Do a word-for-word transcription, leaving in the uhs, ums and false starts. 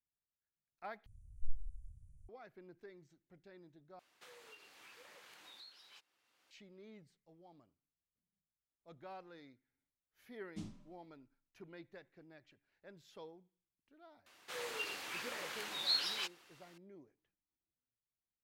I can't wife in the things pertaining to God. She needs a woman, a godly, fearing woman to make that connection. And so did I. The good thing about me is I knew it.